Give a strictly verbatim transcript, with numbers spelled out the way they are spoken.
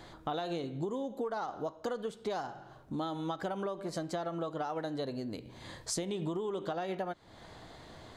అలాగే గురువు కూడా వక్ర దృష్ట్యా మకరంలోకి సంచారంలోకి రావడం జరిగింది. శని గురువులు కలయటం